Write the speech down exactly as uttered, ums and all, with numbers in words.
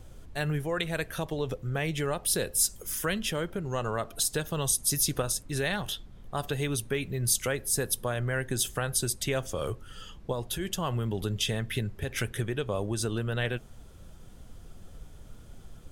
And we've already had a couple of major upsets. French Open runner-up Stefanos Tsitsipas is out after he was beaten in straight sets by America's Frances Tiafoe, while two-time Wimbledon champion Petra Kvitova was eliminated.